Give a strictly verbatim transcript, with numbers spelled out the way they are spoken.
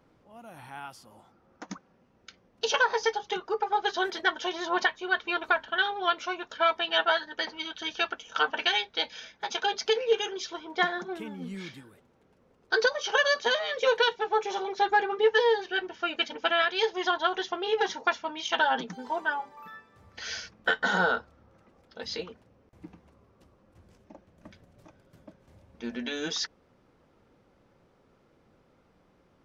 What a hassle. You should not have set off to a group of other sons and demonstrators who attacked you at the underground tunnel. Well, I'm sure you're carving about the best video to show, but you're confident again. And you're going to kill you, don't slow him down. Can you do it? Until the shadow turns, you got for fortress alongside Vitamin Beavers. But before you get any further ideas, please answer orders from me. There's a request from me, Shadow. You can go now. I see. Do do do.